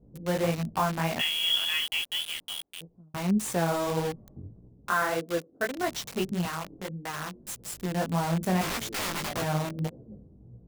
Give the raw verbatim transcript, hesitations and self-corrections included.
living on my own. So I was pretty much taking out the max student loans, and I actually had my own